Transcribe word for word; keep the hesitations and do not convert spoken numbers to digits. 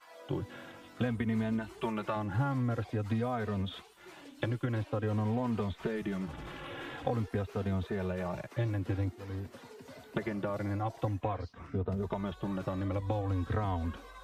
Lempinimenne tunnetaan Hammers ja The Irons, ja nykyinen stadion on London Stadium, Olympiastadion siellä, ja ennen tietenkin oli legendaarinen Upton Park, jota, joka myös tunnetaan nimellä Bowling Ground.